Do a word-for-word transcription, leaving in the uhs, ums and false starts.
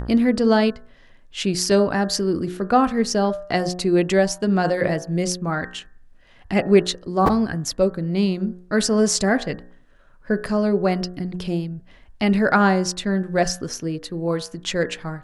In her delight, she so absolutely forgot herself as to address the mother as Miss March, at which long unspoken name Ursula started. Her color went and came, and her eyes turned restlessly towards the church hearth.